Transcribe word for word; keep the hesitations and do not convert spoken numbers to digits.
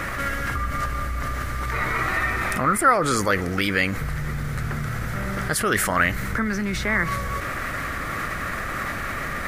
I wonder if they're all just, like, leaving. That's really funny. Prim is a new sheriff.